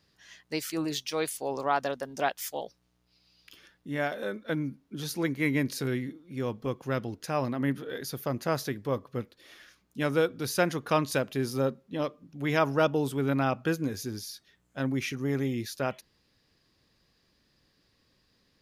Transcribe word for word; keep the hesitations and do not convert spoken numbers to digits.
they feel is joyful rather than dreadful. Yeah, and, and just linking into your book, Rebel Talent, I mean, it's a fantastic book, but, you know, the, the central concept is that, you know, we have rebels within our businesses, and we should really start